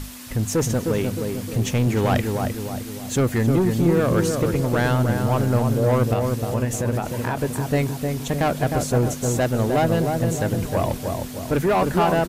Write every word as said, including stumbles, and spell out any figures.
consistently can change your life. So if you're new here or skipping around and want to know more about what I said about habits and things, check out episodes seven eleven and seven twelve. But if you're all caught up,